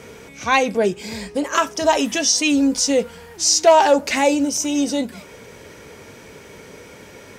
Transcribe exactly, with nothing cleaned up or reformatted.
Highbury. Then after that, he just seemed to start okay in the season.